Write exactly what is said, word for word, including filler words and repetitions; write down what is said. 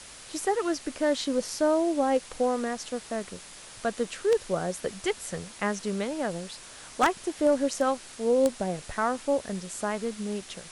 She said it was because she was so like poor Master Frederick, but the truth was that Dixon, as do many others, liked to feel herself ruled by a powerful and decided nature.